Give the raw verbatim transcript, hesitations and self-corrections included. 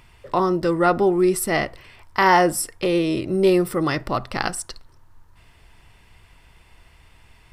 on the Rebel Reset as a name for my podcast.